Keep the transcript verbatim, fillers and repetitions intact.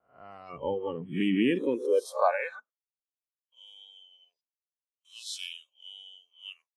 uh, o bueno, vivir con tu expareja, o no sé, o bueno,